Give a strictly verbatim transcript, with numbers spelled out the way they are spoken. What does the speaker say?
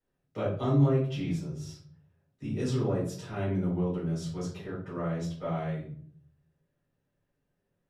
But unlike Jesus, the Israelites' time in the wilderness was characterized by